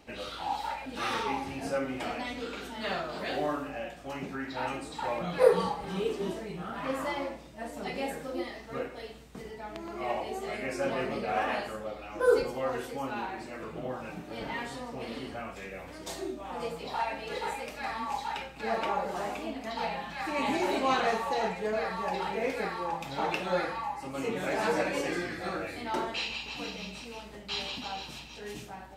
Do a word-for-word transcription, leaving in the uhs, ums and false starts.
eighteen seventy-nine. No, really? Born at twenty-three pounds, twelve ounces. eighteen seventy-nine. They said, that's so I guess weird. Looking at the birth plate, did the doctor look at it? They said, I guess that they looked at after eleven hours. The largest one that was ever born in twenty-two pounds, eight ounces. Did they say five, eight, six pounds? Yeah, I think. See, he's the one that said David would talk about. Somebody, I said sixty-four. And all, what they, she wanted to do about thirty-five.